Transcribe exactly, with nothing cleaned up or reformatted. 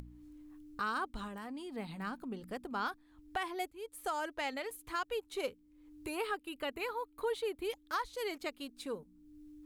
આ ભાડાની રહેણાંક મિલકતમાં પહેલેથી જ સૌર પેનલ્સ સ્થાપિત છે, તે હકીકતે હું ખુશીથી આશ્ચર્યચકિત છું.